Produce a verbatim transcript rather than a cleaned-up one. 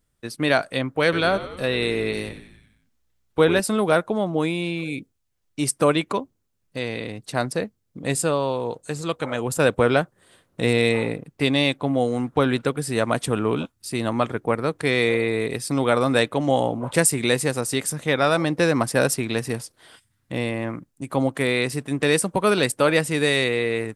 Pues mira, en Puebla, eh, Puebla es un lugar como muy histórico, eh, chance. Eso, eso es lo que me gusta de Puebla. Eh, tiene como un pueblito que se llama Cholul, si no mal recuerdo, que es un lugar donde hay como muchas iglesias, así exageradamente demasiadas iglesias. Eh, y como que si te interesa un poco de la historia así de